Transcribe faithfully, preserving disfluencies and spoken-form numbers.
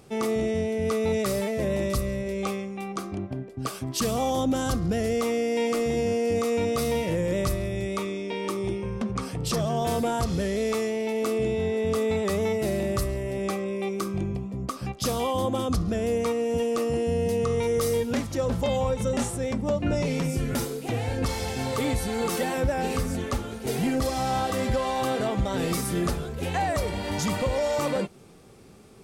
cho má mê cho má mê cho má mê. Lift your voice and sing with me. Together, you are the God Almighty. Hey, Jehovah.